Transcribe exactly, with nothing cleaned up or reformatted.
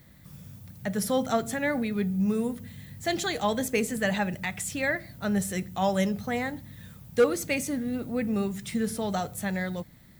At the Sold Out Center, we would move essentially all the spaces that have an X here on this all-in plan. Those spaces would move to the Sold Out Center location.